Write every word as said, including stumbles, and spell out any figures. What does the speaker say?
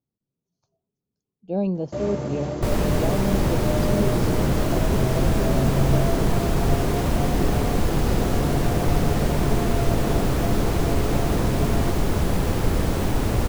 During the third year, enrollment would continue to be